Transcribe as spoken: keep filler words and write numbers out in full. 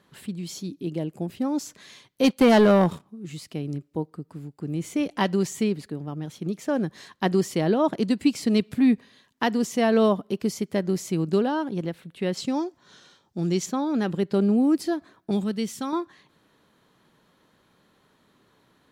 fiducie égale confiance, était alors, jusqu'à une époque que vous connaissez, adossé, parce qu'on va remercier Nixon, adossé à l'or. Et depuis que ce n'est plus adossé à l'or et que c'est adossé au dollar, il y a de la fluctuation. On descend, on a Bretton Woods, on redescend.